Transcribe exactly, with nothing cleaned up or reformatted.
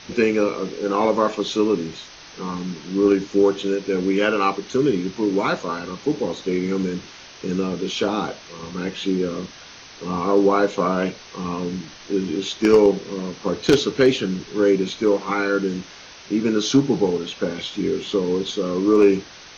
thing uh, in all of our facilities. Um, really fortunate that we had an opportunity to put Wi-Fi at our football stadium and in uh, the shot. Um, actually, uh, uh, our Wi-Fi um, is, is still uh, participation rate is still higher than even the Super Bowl this past year. So it's uh, really